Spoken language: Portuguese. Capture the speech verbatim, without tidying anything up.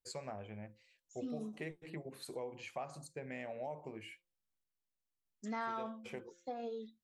personagem, né? O Sim. porquê que o, o disfarce do Superman é um óculos? Você já Não, não chegou. sei.